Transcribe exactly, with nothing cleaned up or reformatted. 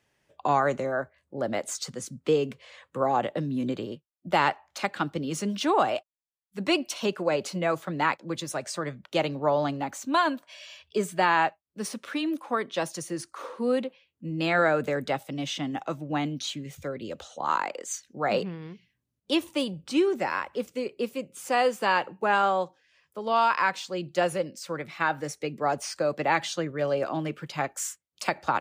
Are there limits to this big, broad immunity that tech companies enjoy? The big takeaway to know from that, which is like sort of getting rolling next month, is that the Supreme Court justices could narrow their definition of when two thirty applies, right? Mm-hmm. If they do that, if the if it says that, well, the law actually doesn't sort of have this big, broad scope, it actually really only protects tech platforms